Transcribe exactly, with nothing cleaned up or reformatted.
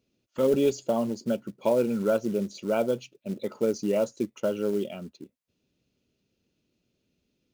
Photius found his metropolitan residence ravaged and ecclesiastic treasury empty.